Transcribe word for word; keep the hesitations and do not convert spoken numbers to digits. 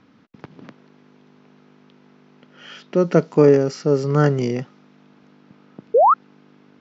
что такое сознание